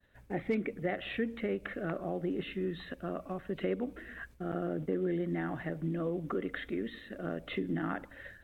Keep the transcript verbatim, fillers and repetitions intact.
I think that should take uh, all the issues uh, off the table. Uh, they really now have no good excuse uh, to not